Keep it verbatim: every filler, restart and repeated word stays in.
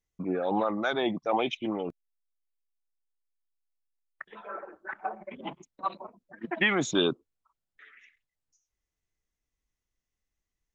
Ya onlar nereye gitti ama hiç bilmiyorum. Ciddi misin?